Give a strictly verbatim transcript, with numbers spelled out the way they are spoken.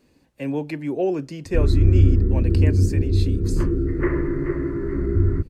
and we'll give you all the details you need on the Kansas City Chiefs.